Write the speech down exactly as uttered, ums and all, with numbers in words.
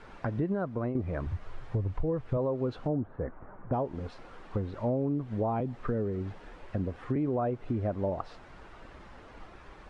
I did not blame him, for the poor fellow was homesick, doubtless, for his own wide prairies and the free life he had lost.